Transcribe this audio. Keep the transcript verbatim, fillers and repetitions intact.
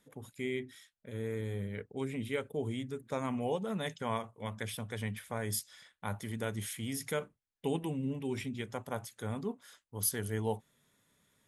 porque é, hoje em dia a corrida está na moda, né? Que é uma, uma questão que a gente faz a atividade física. Todo mundo hoje em dia está praticando. Você vê